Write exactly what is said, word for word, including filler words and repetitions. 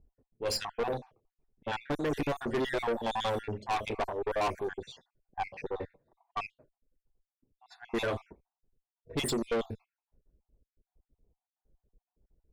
was simple. Now, I'm making another video on talking about rockers, actually. Um, this video, piece of wood.